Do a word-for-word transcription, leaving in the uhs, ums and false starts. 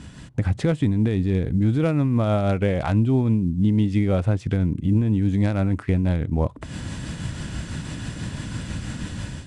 같이 갈 수 있는데 이제 뮤즈라는 말에 안 좋은 이미지가 사실은 있는 이유 중에 하나는 그 옛날 뭐